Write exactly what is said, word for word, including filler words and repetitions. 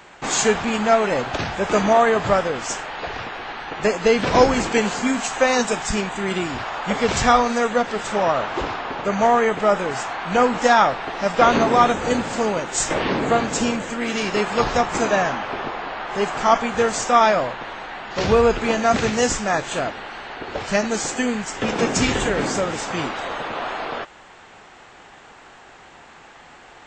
should be noted that the Mario Brothers, they, they've always been huge fans of Team three D. You can tell in their repertoire. The Mario Brothers, no doubt, have gotten a lot of influence from Team three D. They've looked up to them. They've copied their style. But will it be enough in this matchup? Can the students beat the teachers, so to speak?